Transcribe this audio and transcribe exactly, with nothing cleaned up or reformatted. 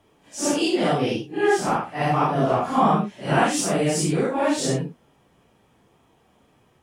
So email me, nursetalk at hotmail dot com, and I just might answer your question